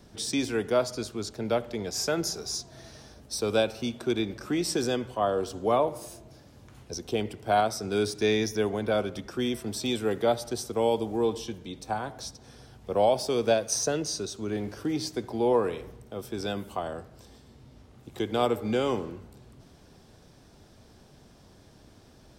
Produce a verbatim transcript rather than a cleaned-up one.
Caesar Augustus was conducting a census so that he could increase his empire's wealth. As it came to pass, in those days there went out a decree from Caesar Augustus that all the world should be taxed, but also that census would increase the glory of his empire. He could not have known